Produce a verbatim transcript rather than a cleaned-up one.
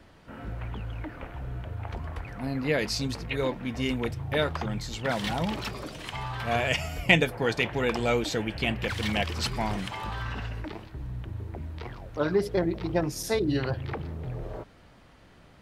And yeah, it seems that we'll be dealing with air currents as well now. Uh, and of course they put it low so we can't get the mech to spawn. Well, at least we can save.